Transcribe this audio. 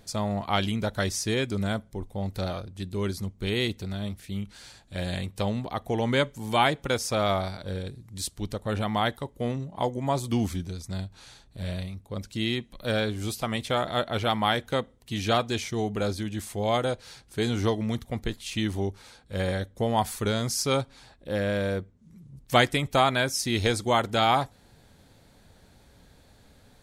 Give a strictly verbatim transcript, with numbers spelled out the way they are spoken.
são a Linda Caicedo, né, por conta de dores no peito, né, enfim. É, então, a Colômbia vai para essa é, disputa com a Jamaica com algumas dúvidas, né? É, enquanto que é, justamente a, a Jamaica, que já deixou o Brasil de fora, fez um jogo muito competitivo é, com a França, é, vai tentar, né, se resguardar